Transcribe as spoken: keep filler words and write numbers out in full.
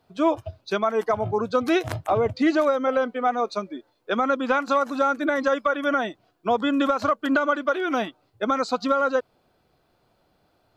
जो से माने काम करूचंती आ एठी जो एमएलए एमपी माने अछंती एमाने विधानसभा को जानती नहीं जाई परिबे नहीं नवीन निवास रो पिंडा मारी परिबे नहीं एमाने सचिवालय